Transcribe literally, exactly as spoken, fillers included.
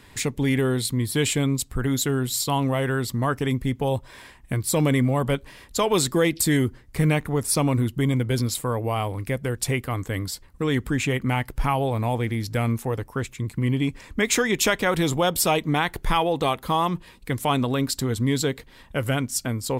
worship leaders, musicians, producers, songwriters, marketing people, and so many more. But it's always great to connect with someone who's been in the business for a while and get their take on things. Really appreciate Mac Powell and all that he's done for the Christian community. Make sure you check out his website, mac powell dot com. You can find the links to his music, events, and social